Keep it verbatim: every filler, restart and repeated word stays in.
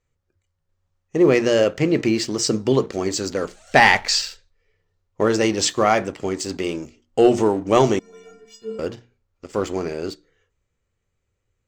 Anyway, the opinion piece lists some bullet points as their facts, or as they describe the points as being overwhelmingly understood. The first one is,